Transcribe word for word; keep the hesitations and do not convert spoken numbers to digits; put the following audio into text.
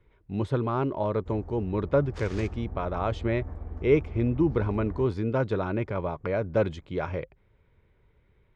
مسلمان عورتوں کو مرتد کرنے کی پاداش میں ایک ہندو برہمن کو زندہ جلانے کا واقعہ درج کیا ہے۔